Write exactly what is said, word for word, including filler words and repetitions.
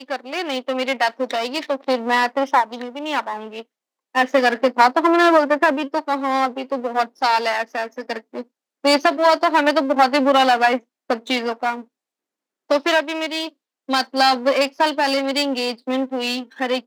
कर ले नहीं तो मेरी डेथ हो जाएगी तो फिर मैं तेरी शादी में भी नहीं आ पाऊँगी। ऐसे करके था तो हम उन्हें बोलते थे अभी तो कहाँ अभी तो बहुत साल है ऐसे-ऐसे करके। तो ये सब हुआ तो हमें तो बहुत ही बुरा लगा इस सब चीज़ों का। तो फिर अभी मेरी मतलब एक साल पहले मेरी एंगेजमेंट हुई, हर एक